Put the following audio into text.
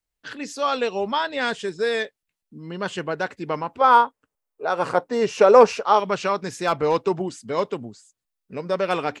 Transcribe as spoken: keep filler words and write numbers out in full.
צריך לנסוע לרומניה, שזה, ממה שבדקתי במפה, להערכתי שלוש ארבע שעות נסיעה באוטובוס, באוטובוס. לא מדבר על רכבת.